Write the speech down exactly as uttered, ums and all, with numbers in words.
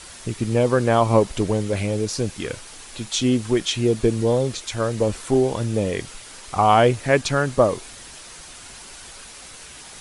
He could never now hope to win the hand of Cynthia, to achieve which he had been willing to turn both fool and knave. Ay, had turned both.